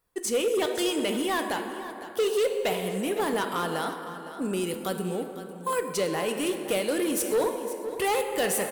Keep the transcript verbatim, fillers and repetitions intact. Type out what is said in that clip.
مجھے یقین نہیں آتا کہ یہ پہننے والا آلہ میرے قدموں اور جلائی گئی کیلوریز کو ٹریک کر سکتا